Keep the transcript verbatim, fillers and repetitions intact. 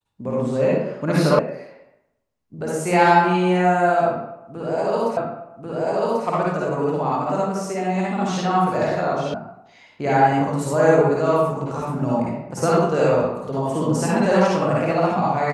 برضه زيك ونفس الرأي. بس يعني آه، ب- القط ب- القط حبيت تجربتهم عامة، بس يعني احنا مشيناهم في الآخر علشان يعني كنت صغير وكده، فكنت بخاف منهم يعني. بس أنا كنت كنت مبسوط. بس احنا تقريبا مش كنا رايحين لحمة أو حاجة.